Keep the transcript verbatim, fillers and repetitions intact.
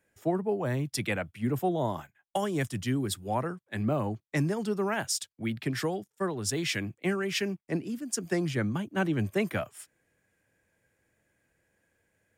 affordable way to get a beautiful lawn. All you have to do is water and mow, and they'll do the rest. Weed control, fertilization, aeration, and even some things you might not even think of.